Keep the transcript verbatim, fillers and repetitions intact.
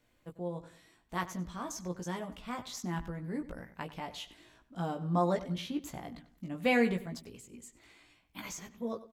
Like, well, that's impossible because I don't catch snapper and grouper. I catch uh, mullet and sheep's head, you know, very different species. And I said, well,